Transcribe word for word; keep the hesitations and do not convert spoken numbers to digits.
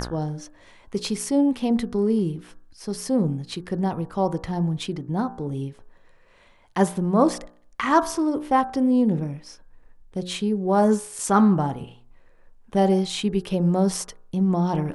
facts was that she soon came to believe, so soon that she could not recall the time when she did not believe, as the most absolute fact in the universe, that she was somebody. That is, she became most immoderate